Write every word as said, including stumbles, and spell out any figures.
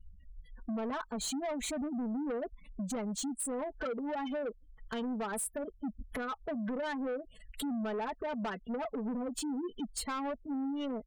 मला अशी औषधे दिली आहेत ज्यांची चव कडू आहे आणि वास तर इतका उग्र आहे की मला त्या बाटल्या उघडायची इच्छा होत नाहीये.